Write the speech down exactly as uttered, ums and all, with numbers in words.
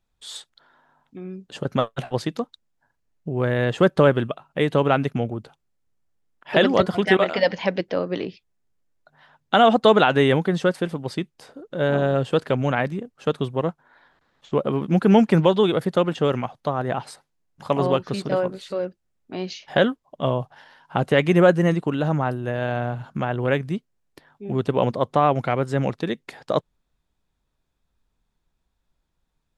مم. شويه ملح بسيطه، وشويه توابل بقى، اي توابل عندك موجوده. طب حلو، انت لما هتخلطي تعمل كده بقى. بتحب التوابل ايه؟ انا بحط توابل عاديه، ممكن شويه فلفل بسيط، اه. آه شويه كمون عادي، شويه كزبره، شوية ممكن ممكن برضو يبقى في توابل شاورما احطها عليها احسن. نخلص بقى اه، في القصه دي توابل خالص. شوية. ماشي. حلو. اه. هتعجني بقى الدنيا دي كلها مع ال مع الوراك دي، مم. وتبقى متقطعه مكعبات زي ما قلت لك.